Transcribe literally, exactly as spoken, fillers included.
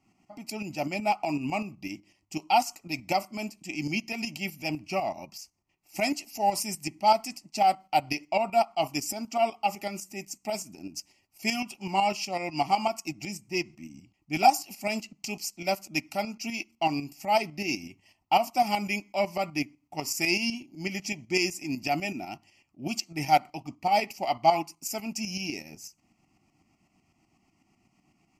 capital N'Djamena on Monday to ask the government to immediately give them jobs, French forces departed Chad at the order of the Central African States President, Field Marshal Mahamat Idriss Déby. The last French troops left the country on Friday after handing over the Kosei military base in N'Djamena, which they had occupied for about seventy years.